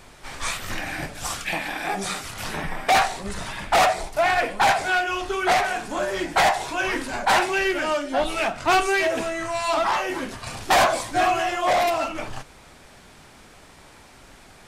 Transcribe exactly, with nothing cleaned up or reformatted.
Hey! Hey, don't do that! Please! Please! I'm leaving! I'm leaving! I'm leaving!